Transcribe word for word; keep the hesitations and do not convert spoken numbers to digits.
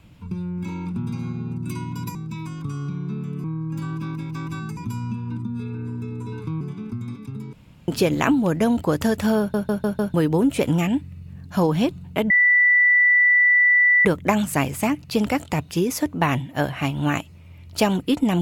Triển lãm mùa đông của Thơ Thơ, mười bốn truyện ngắn, hầu hết đã được đăng rải rác trên các tạp chí xuất bản ở hải ngoại trong ít năm